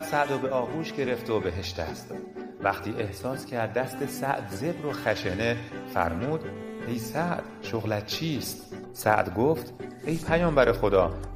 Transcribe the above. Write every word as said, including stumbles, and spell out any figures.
سعد رو به آغوش گرفت و بهش دست داد. وقتی احساس کرد دست سعد زبر و خشنه فرمود ای سعد شغلت چیست؟ سعد گفت ای پیامبر خدا